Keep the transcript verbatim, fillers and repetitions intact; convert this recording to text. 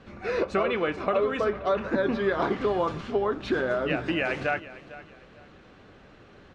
So anyways, part I of the reason... like, I'm edgy, I go on four chan. Yeah, yeah, exactly. Yeah, exactly.